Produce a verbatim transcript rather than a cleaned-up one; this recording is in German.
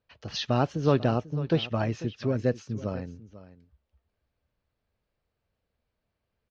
dass schwarze Soldaten durch weiße zu ersetzen seien.